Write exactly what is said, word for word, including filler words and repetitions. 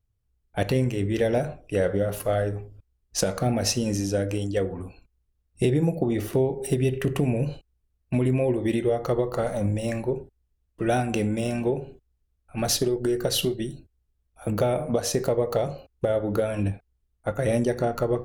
ate ng'ebirala bya byafaayo ssaako amasinzizo ag'enjawulo. Ebimu ku bifo eby'ettutumu mulimu olubiri lwa Kabaka e Mmengo, Bulange e Mmengo, amasiro g'e Kasubi aga Bassekabaka ba Buganda, akayanja ka Kabaka